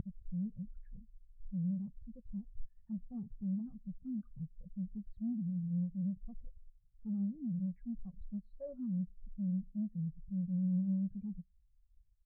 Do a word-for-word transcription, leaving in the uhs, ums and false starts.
a tall oak tree, climbed up to the top, and felt the amount of thankful that his big smoothie line was in his pocket, for the wind in the treetops was so high that he might easily have been down and could ever.